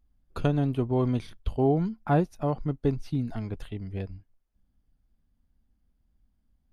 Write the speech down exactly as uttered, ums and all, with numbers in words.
Können sowohl mit Strom als auch mit Benzin angetrieben werden.